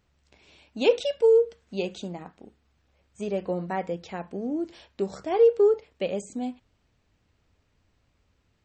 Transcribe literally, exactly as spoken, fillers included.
یکی بود یکی نبود. زیر گنبد کبود دختری بود به اسم